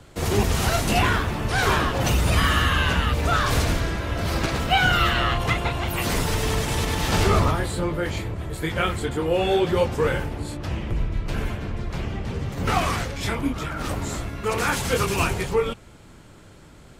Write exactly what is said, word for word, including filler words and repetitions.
My salvation is the answer to all your prayers. Shall we dance? The last bit of life is released.